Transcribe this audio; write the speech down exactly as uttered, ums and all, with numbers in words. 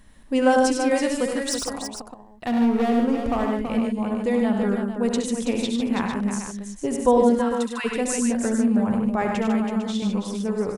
We love to hear the Flickers call, and we readily pardon any one of their number, which as occasionally happens, is bold enough to wake us in the early morning by drumming on the shingles of the roof.